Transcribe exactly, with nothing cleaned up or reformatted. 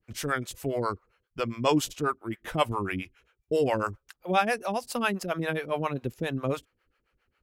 insurance for the Mostert recovery, or well, all signs. I mean, I, I want to defend most